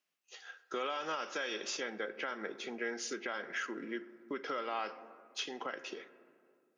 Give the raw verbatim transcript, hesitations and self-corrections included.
格拉纳在野线的战美清真寺站属于布特拉轻快铁。